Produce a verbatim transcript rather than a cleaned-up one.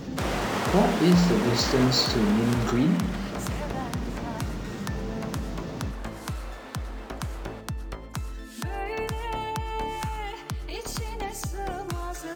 What is the distance to Nim Green?